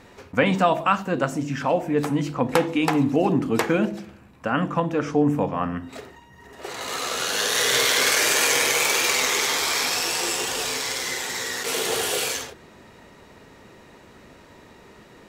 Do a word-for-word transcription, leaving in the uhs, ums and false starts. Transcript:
Wenn ich darauf achte, dass ich die Schaufel jetzt nicht komplett gegen den Boden drücke, dann kommt er schon voran.